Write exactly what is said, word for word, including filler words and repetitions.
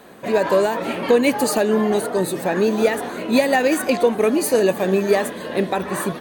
Toda, con estos alumnos, con sus familias y a la vez el compromiso de las familias en participar.